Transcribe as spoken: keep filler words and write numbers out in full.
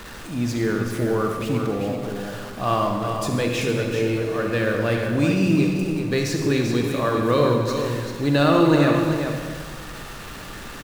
easier for people um, to make sure that they are there. Like we, basically with our rogues, we not only have